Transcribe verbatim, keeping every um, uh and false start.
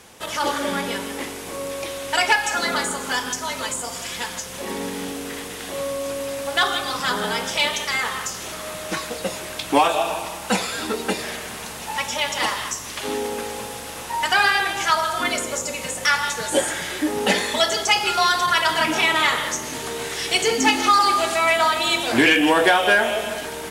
California. And I kept telling myself that and telling myself that. Well, nothing will happen. I can't act. What? I can't act. And there I am in California, supposed to be this actress. Well, it didn't take me long to find out that I can't act. It didn't take Hollywood very long either. You didn't work out there?